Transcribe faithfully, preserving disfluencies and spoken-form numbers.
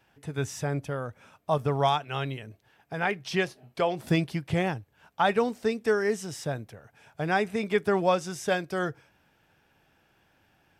to the center of the rotten onion. And I just don't think you can. I don't think there is a center. And I think if there was a center,